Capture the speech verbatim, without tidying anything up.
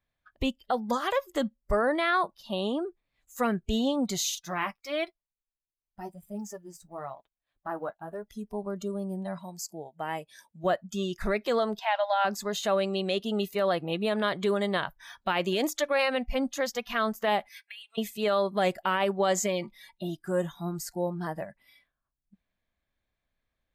Be- a lot of the burnout came from being distracted by the things of this world, by what other people were doing in their homeschool, by what the curriculum catalogs were showing me, making me feel like maybe I'm not doing enough, by the Instagram and Pinterest accounts that made me feel like I wasn't a good homeschool mother.